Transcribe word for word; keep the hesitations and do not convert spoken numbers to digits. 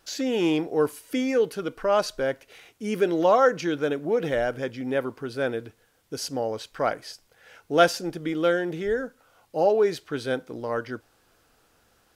seem or feel to the prospect even larger than it would have had you never presented the smallest price. Lesson to be learned here: always present the larger